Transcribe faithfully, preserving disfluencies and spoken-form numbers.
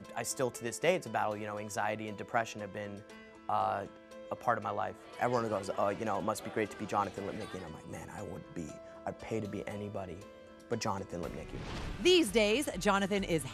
I still, to this day, it's a battle. You know, anxiety and depression have been uh, a part of my life. Everyone goes, oh, you know, it must be great to be Jonathan Lipnicki. And I'm like, man, I would be, I'd pay to be anybody but Jonathan Lipnicki. These days, Jonathan is